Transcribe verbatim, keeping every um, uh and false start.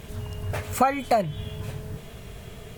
Phaltan.